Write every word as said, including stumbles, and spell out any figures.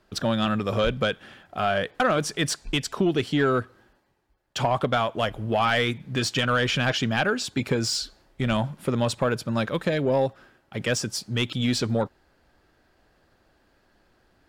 what's going on under the hood. But uh, I don't know. It's it's it's cool to hear talk about like why this generation actually matters, because, you know, for the most part, it's been like, okay, well, I guess it's making use of more